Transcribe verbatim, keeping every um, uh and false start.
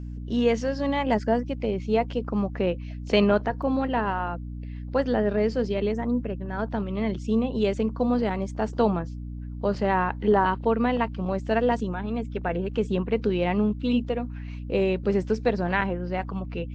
Y eso es una de las cosas que te decía que como que se nota como la, pues las redes sociales han impregnado también en el cine y es en cómo se dan estas tomas. O sea, la forma en la que muestran las imágenes que parece que siempre tuvieran un filtro, eh, pues estos personajes, o sea, como que